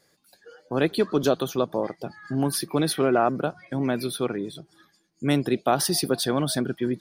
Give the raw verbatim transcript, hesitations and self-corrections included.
Orecchio poggiato sulla porta, un mozzicone sulle labbra e un mezzo sorriso, mentre i passi si facevano sempre più vicini.